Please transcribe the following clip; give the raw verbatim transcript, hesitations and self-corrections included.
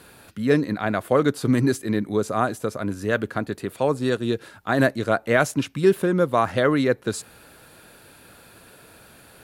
spielen. In einer Folge zumindest in den U S A ist das eine sehr bekannte T V-Serie. Einer ihrer ersten Spielfilme war Harriet the